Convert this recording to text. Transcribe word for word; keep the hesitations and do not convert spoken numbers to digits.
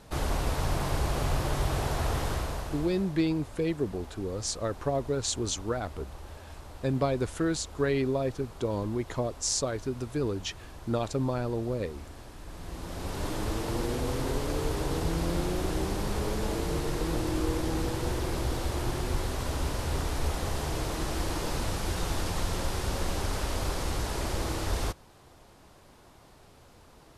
The wind being favorable to us, our progress was rapid, and by the first gray light of dawn we caught sight of the village not a mile away.